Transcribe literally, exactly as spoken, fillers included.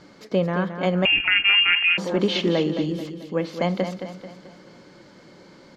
Stina and many Swedish ladies were sent as